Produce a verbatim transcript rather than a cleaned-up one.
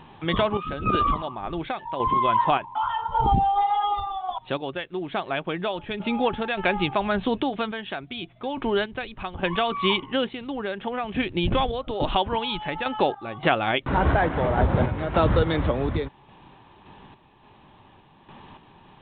没抓住绳子，冲到马路上到处乱窜。小狗在路上来回绕圈，经过车辆赶紧放慢速度，纷纷闪避。狗主人在一旁很着急，热线路人冲上去，你抓我躲，好不容易才将狗拦下来。他带狗来，可能要到对面宠物店。